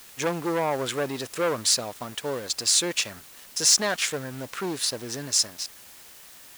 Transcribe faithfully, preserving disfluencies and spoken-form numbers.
Zheng Guo was ready to throw himself on Taurus to search him, to snatch from him the proofs of his innocence.